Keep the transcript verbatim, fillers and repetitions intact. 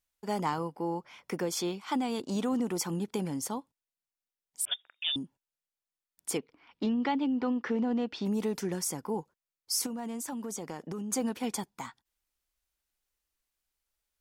가 나오고 그것이 하나의 이론으로 정립되면서 즉 인간 행동 근원의 비밀을 둘러싸고 수많은 선구자가 논쟁을 펼쳤다.